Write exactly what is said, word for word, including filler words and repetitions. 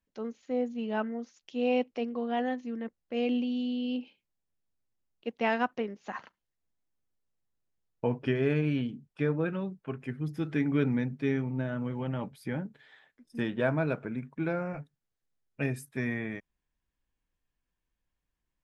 Entonces, digamos que tengo ganas de una peli que te haga pensar. Ok, qué bueno, porque justo tengo en mente una muy buena opción. Ujú. Se llama la película, este,